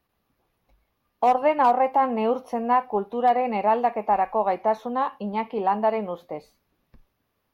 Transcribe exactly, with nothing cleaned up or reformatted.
Ordena horretan neurtzen da kulturaren eraldaketarako gaitasuna Iñaki Landaren ustez.